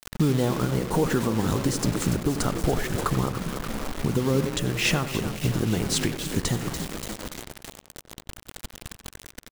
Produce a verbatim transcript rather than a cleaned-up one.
We were now only a quarter of a mile distant from the built-up portion of Kumano, where the road turned sharply into the main street of the town.